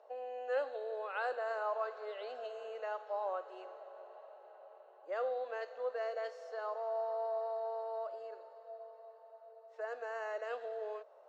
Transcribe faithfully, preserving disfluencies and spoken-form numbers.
إنه على رجعه لقادر يوم تبلى السرائر فما له